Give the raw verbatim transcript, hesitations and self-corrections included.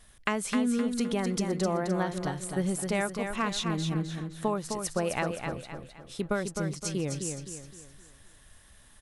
As he As moved he again moved to the door and left us, the hysterical passion in him forced its way outward. He burst into tears.